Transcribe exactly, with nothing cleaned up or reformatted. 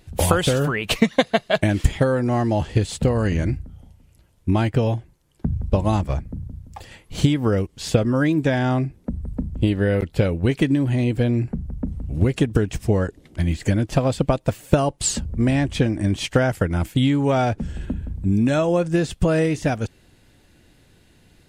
First freak. and paranormal historian Michael Belava. He wrote Submarine Down. He wrote uh, Wicked New Haven, Wicked Bridgeport, and he's going to tell us about the Phelps Mansion in Stratford. Now, if you uh, know of this place, have a